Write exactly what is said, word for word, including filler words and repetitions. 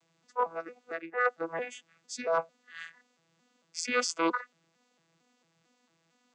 Sziasztok!